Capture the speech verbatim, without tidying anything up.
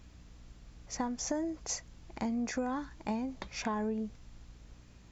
Samson Andria and Charle